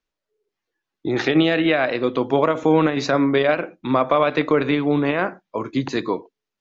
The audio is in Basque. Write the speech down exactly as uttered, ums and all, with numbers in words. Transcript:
Ingeniaria edo topografo ona izan behar mapa bateko erdigunea aurkitzeko.